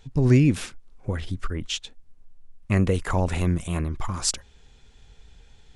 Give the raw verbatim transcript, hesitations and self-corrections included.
believe what he preached, and they called him an impostor.